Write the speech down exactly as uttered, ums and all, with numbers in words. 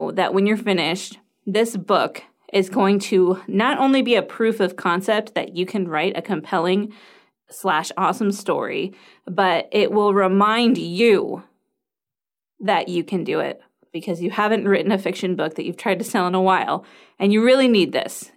that when you're finished, this book is going to not only be a proof of concept that you can write a compelling slash awesome story, but it will remind you that you can do it because you haven't written a fiction book that you've tried to sell in a while, and you really need this.